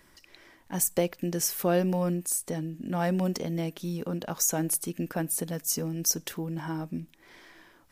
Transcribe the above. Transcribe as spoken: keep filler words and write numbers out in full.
Aspekten des Vollmonds, der Neumondenergie und auch sonstigen Konstellationen zu tun haben.